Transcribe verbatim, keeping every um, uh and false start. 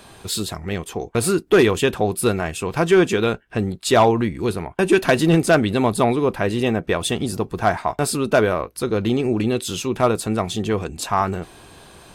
市场没有错，可是对有些投资人来说，他就会觉得很焦虑。为什么？他觉得台积电占比这么重，如果台积电的表现一直都不太好，那是不是代表这个零零五零的指数它的成长性就很差呢？